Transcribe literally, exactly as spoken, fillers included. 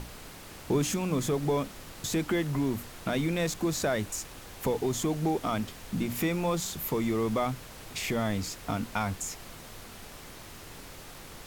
Osun-Osogbo Sacred Grove na UNESCO site for Osogbo and dey famous for Yoruba shrines and art.